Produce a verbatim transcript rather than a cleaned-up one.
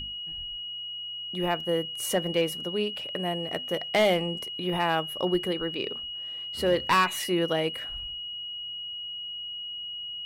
you have the seven days of the week, and then at the end, you have a weekly review. So it asks you, like,